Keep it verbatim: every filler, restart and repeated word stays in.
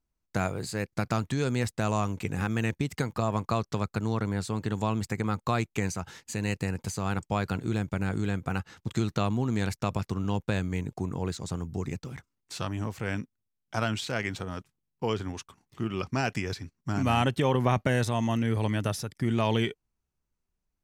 se, että tämä on työmies tää Lankinen. Hän menee pitkän kaavan kautta, vaikka nuori mies onkin on valmis tekemään kaikkeensa sen eteen, että saa aina paikan ylempänä ja ylempänä, mutta kyllä tämä on mun mielestä tapahtunut nopeammin kuin olisi osannut budjetoida. Sami Hofrén, älä nyt säkin sanoa, että olisin uskonut. Kyllä, mä tiesin. Mä, mä nyt joudun vähän peesaamaan Nyholmia tässä, että kyllä oli